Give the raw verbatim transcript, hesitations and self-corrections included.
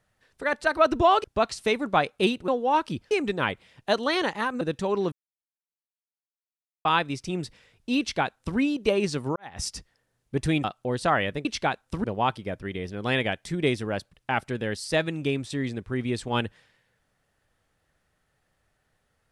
Forgot to talk about the ball game. Bucks favored by eight. Milwaukee game tonight. Atlanta at with a total of five. These teams each got three days of rest between, uh, or sorry, I think each got three. Milwaukee got three days, and Atlanta got two days of rest after their seven-game series in the previous one.